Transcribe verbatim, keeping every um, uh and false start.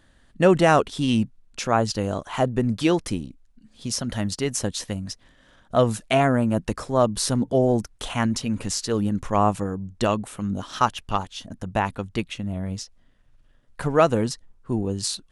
No doubt he, Trysdale, had been guilty, he sometimes did such things, of airing at the club some old canting Castilian proverb dug from the hotchpotch at the back of dictionaries. Carruthers, who was